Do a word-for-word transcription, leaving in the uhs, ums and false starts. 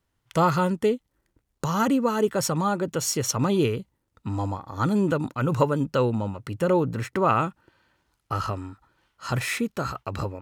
सप्ताहान्ते पारिवारिकसमागमस्य समये मम आनन्दम् अनुभवन्तौ मम पितरौ दृष्ट्वा अहं हर्षितः अभवम्।